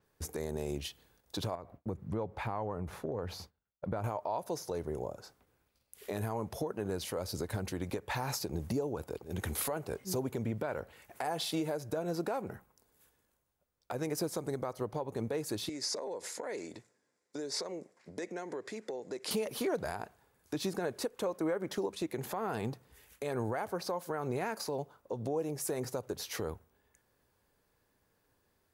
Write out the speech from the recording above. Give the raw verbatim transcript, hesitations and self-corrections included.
this day and age to talk with real power and force about how awful slavery was and how important it is for us as a country to get past it and to deal with it and to confront it so we can be better, as she has done as a governor. I think it says something about the Republican base that she's so afraid that there's some big number of people that can't hear that, that she's going to tiptoe through every tulip she can find and wrap herself around the axle, avoiding saying stuff that's true.